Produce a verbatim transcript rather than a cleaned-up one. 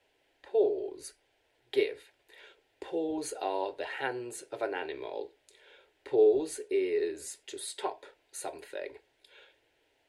Paws, give. Paws are the hands of an animal. Pause is to stop something.